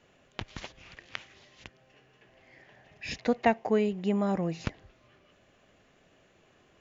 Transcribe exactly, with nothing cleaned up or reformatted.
что такое геморрой